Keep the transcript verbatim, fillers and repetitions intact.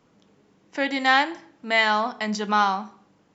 Ferdinand Mell and Jamal